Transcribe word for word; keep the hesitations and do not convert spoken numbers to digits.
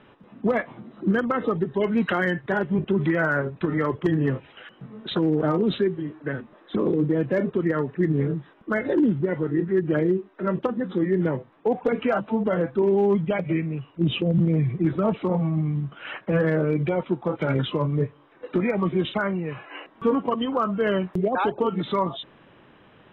Well, members of the public are entitled to their to their opinion. So I will say that. So they are entitled to their opinion. My name is David Jai, and I'm talking to you now. Okweki Akuba to Jadeni is from me. It's not from uh, Darfur Kota, it's from me. Today I must say, to look for me one day, you have to call the source.